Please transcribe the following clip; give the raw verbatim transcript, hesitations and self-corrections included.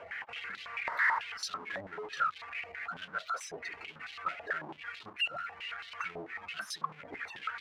Something which another asset in Patani Putra to assimilate